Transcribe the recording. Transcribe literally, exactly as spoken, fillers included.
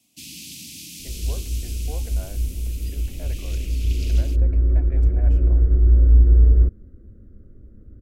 His work is organized into two categories, domestic and international.